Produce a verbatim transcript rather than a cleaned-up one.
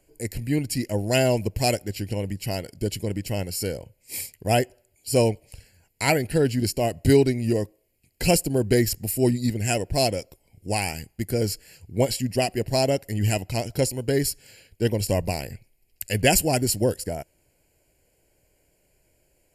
a community around the product that you're going to be trying to, that you're going to be trying to sell, right? So I'd encourage you to start building your customer base before you even have a product. Why? Because once you drop your product and you have a customer base, they're going to start buying. And that's why this works, guys.